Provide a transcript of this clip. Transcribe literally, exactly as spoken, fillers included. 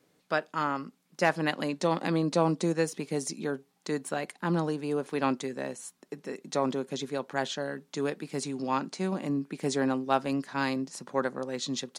But um, definitely don't, I mean, don't do this because your dude's like, I'm going to leave you if we don't do this. Don't do it because you feel pressure. Do it because you want to and because you're in a loving, kind, supportive relationship